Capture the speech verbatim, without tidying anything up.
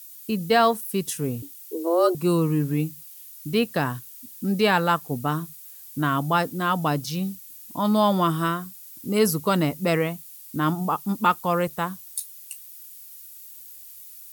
Eid al-Fitr bụ oge oriri dịka ndị Alakụba na-agbaji ọnụ ọnwa ha na-ezukọ n'ekpere na mkpakọrịta.